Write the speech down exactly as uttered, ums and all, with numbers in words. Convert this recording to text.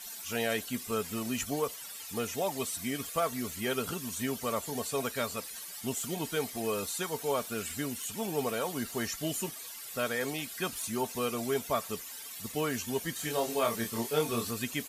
Vem à equipa de Lisboa, mas logo a seguir Fábio Vieira reduziu para a formação da casa. No segundo tempo, a Seba Coates viu o segundo amarelo e foi expulso. Taremi cabeceou para o empate. Depois do apito final do árbitro, ambas as equipas